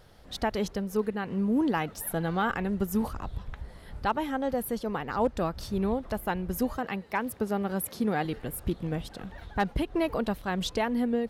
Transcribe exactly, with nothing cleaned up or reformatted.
statte ich dem sogenannten Moonlight Cinema einen Besuch ab. Dabei handelt es sich um ein Outdoor-Kino, das seinen Besuchern ein ganz besonderes Kinoerlebnis bieten möchte. Beim Picknick unter freiem Sternenhimmel